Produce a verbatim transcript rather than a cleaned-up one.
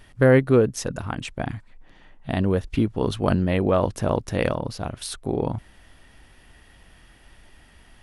"Very good," said the hunchback, "and with pupils one may well tell tales out of school."